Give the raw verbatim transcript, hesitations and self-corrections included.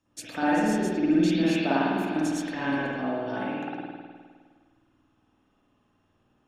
des Preises ist die Münchner Spaten-Franziskaner-Brauerei.